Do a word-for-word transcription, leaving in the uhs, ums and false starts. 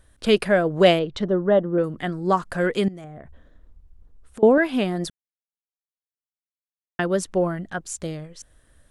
Take her away to the Red Room and lock her in there. Four hands. I was born upstairs.